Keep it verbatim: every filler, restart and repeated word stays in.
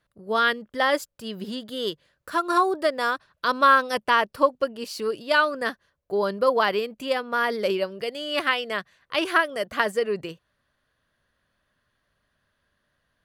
One plus ꯇꯤ.ꯚꯤ.ꯒꯤ ꯈꯪꯍꯧꯗꯅ ꯑꯃꯥꯡ ꯑꯇꯥ ꯊꯣꯛꯄꯒꯤꯁꯨ ꯌꯥꯎꯅ ꯀꯣꯟꯕ ꯋꯥꯔꯦꯟꯇꯤ ꯑꯃ ꯂꯩꯔꯝꯒꯅꯤ ꯍꯥꯏꯅ ꯑꯩꯍꯥꯛꯅ ꯊꯥꯖꯔꯨꯗꯦ ꯫